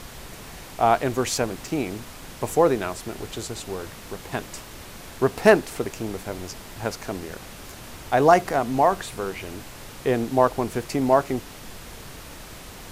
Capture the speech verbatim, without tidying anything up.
uh, in verse seventeen, before the announcement, which is this word, repent. Repent, for the kingdom of heaven has, has come near. I like uh, Mark's version in Mark one fifteen. Mark